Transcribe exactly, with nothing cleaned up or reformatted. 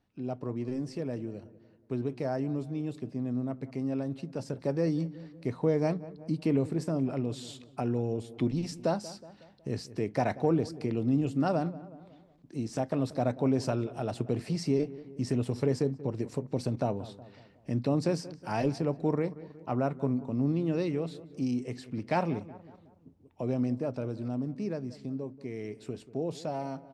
la providencia le ayuda. Pues ve que hay unos niños que tienen una pequeña lanchita cerca de ahí, que juegan y que le ofrecen a los, a los turistas este, caracoles, que los niños nadan y sacan los caracoles al, a la superficie y se los ofrecen por, por centavos. Entonces, a él se le ocurre hablar con, con un niño de ellos y explicarle, obviamente a través de una mentira, diciendo que su esposa